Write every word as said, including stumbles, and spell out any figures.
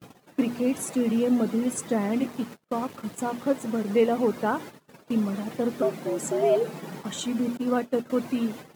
Cricket स्टेडियममधील stand इतका खचाखच भरलेला होता की मला तर तो कोसळेल अशी भीती वाटत होती.